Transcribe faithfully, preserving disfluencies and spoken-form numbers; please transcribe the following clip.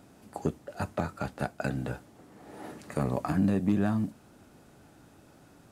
ikut apa kata Anda. Kalau Anda bilang